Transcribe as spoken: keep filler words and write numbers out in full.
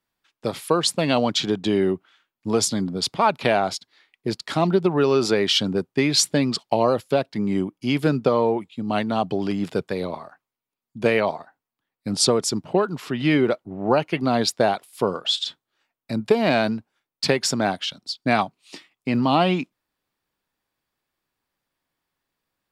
The first thing I want you to do listening to this podcast is to come to the realization that these things are affecting you, even though you might not believe that they are. They are. And so it's important for you to recognize that first, and then take some actions. Now, in my